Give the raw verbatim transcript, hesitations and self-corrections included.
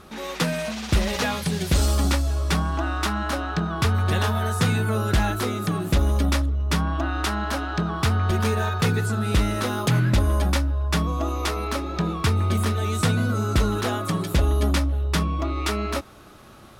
Get down to the floor. Girl, I wanna see you roll that thing to the floor. Pick it up, give it to me, yeah, I want more. If you know you single, go down to the floor.